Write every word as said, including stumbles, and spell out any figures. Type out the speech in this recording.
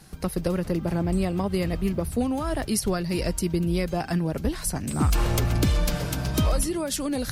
في الدورة البرلمانية الماضية نبيل بافون ورئيس الهيئة بالنيابة أنور بالحسن. وزير شؤون